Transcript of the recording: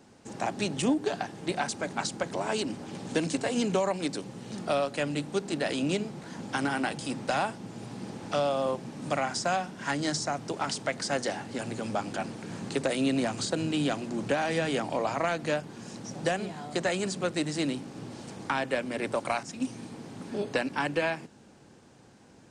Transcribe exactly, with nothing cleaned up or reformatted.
tapi juga di aspek-aspek lain. Dan kita ingin dorong itu. Uh, Kemdikbud tidak ingin anak-anak kita uh, merasa hanya satu aspek saja yang dikembangkan. Kita ingin yang seni, yang budaya, yang olahraga, dan kita ingin seperti di sini. Ada meritokrasi dan ada